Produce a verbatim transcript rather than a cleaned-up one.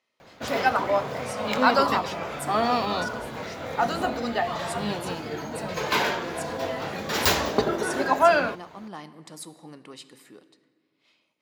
제가 난 것 같아. 아전삽. 어, 어. 아전삽 누군지 알죠? 응, 응. Online-Untersuchungen durchgeführt.